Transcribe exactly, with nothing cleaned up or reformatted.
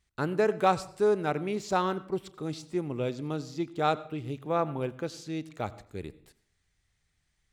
انٛدر گژھ تہٕ نرمی سان پرٛژھ کٲنٛسہِ تہِ مُلٲزِمس زِ کیٛاہ تُہۍ ہیٚکوا مٲلکس سۭتۍ کتھ کٔرتھ۔